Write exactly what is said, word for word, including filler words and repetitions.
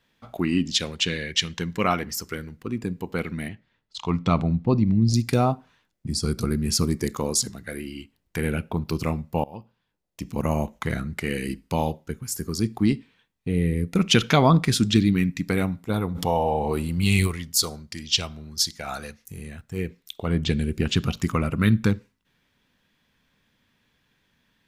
qui diciamo c'è, c'è un temporale, mi sto prendendo un po' di tempo per me, ascoltavo un po' di musica, di solito le mie solite cose, magari te le racconto tra un po', tipo rock e anche hip hop e queste cose qui, e, però cercavo anche suggerimenti per ampliare un po' i miei orizzonti, diciamo, musicale. E a te quale genere piace particolarmente?